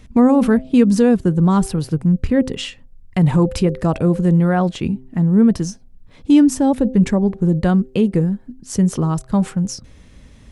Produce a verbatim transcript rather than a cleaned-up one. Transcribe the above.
Moreover, he observed that the master was looking peartish, and hoped he had got over the neuralgia and rheumatism. He himself had been troubled with a dumb ague since last conference.